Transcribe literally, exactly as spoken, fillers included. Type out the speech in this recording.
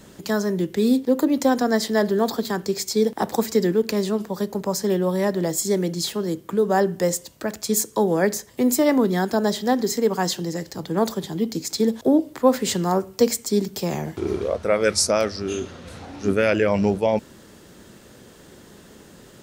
Une quinzaine de pays, le Comité international de l'entretien textile a profité de l'occasion pour récompenser les lauréats de la sixième édition des Global Best Practice Awards, une cérémonie internationale de célébration des acteurs de l'entretien du textile ou Professional Textile Care. Euh, à travers ça, je, je vais aller en novembre